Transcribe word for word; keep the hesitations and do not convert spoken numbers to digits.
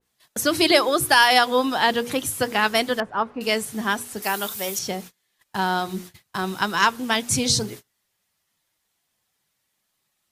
So viele Ostereier rum, äh, du kriegst sogar, wenn du das aufgegessen hast, sogar noch welche ähm, ähm, am Abendmahltisch. Und